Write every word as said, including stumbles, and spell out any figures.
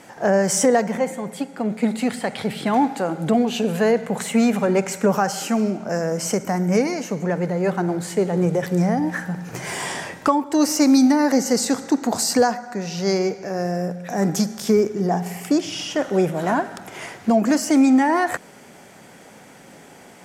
Euh, c'est la Grèce antique comme culture sacrifiante dont je vais poursuivre l'exploration euh, cette année. Je vous l'avais d'ailleurs annoncé l'année dernière. Quant au séminaire, et c'est surtout pour cela que j'ai euh, indiqué la fiche, oui voilà, donc le séminaire